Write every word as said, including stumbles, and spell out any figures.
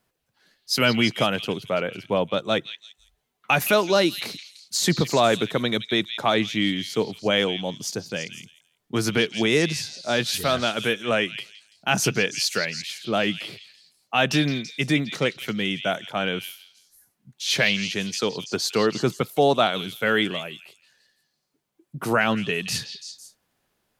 So, and we've kind of talked about it as well, but like, I felt like Superfly becoming a big kaiju sort of whale monster thing was a bit weird. I just yeah. found that a bit like, that's a bit strange. Like, I didn't, it didn't click for me, that kind of change in sort of the story, because before that it was very like grounded.